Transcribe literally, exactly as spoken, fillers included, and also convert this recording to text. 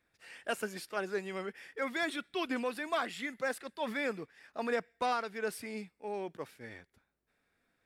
Essas histórias animam. Eu vejo tudo, irmãos, eu imagino, parece que eu estou vendo. A mulher para, vira assim, ô profeta,